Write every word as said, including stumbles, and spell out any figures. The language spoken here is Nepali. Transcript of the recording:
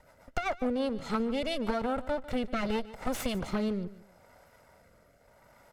त उनी भङ्गेरी गरुडको कृपाले खुसी भइन्।